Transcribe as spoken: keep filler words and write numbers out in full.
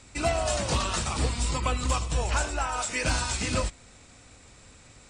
Hilo, matahong kabalwa ko, halabira, hilo.